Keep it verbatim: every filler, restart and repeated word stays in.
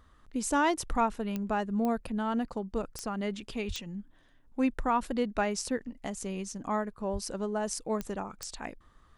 Besides profiting by the more canonical books on education, we profited by certain essays and articles of a less orthodox type.